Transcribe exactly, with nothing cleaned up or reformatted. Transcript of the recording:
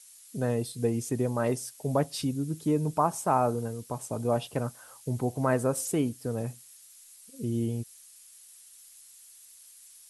né, isso daí seria mais combatido do que no passado, né? No passado eu acho que era um pouco mais aceito, né? E